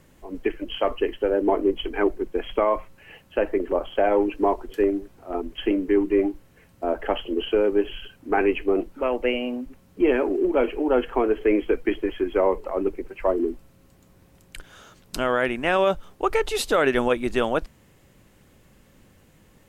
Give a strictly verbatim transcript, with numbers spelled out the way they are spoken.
on different subjects that they might need some help with their staff. Say things like sales, marketing, um, team building, uh, customer service, management, well-being. Yeah, all those all those kind of things that businesses are, are looking for training. All righty. Now, uh, what got you started in what you're doing? What